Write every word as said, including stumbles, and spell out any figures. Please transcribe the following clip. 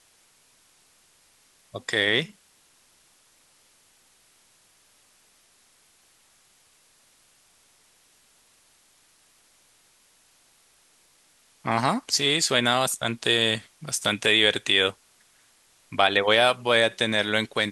Ok. Ajá, sí, suena bastante, bastante divertido. Vale, voy a, voy a tenerlo en cuenta.